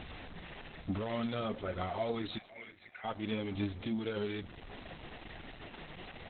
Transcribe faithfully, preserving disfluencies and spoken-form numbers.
growing up, like I always just wanted to copy them and just do whatever it